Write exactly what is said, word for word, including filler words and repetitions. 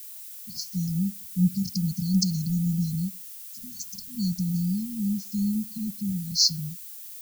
Il film, un cortometraggio da due bambini, fu distribuito dalla Warner Film Corporation.